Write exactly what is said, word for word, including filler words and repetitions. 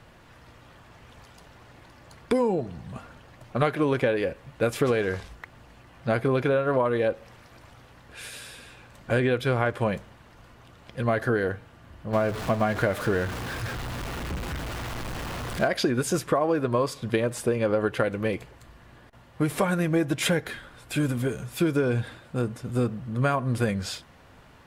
Boom! I'm not gonna look at it yet. That's for later. Not gonna look at it underwater yet. I gotta get up to a high point in my career, in my, my Minecraft career. Actually, this is probably the most advanced thing I've ever tried to make. We finally made the trek through the through the the, the, the mountain things.